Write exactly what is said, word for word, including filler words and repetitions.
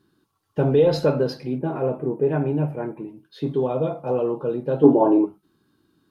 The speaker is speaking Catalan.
També ha estat descrita a la propera mina Franklin, situada a la localitat homònima.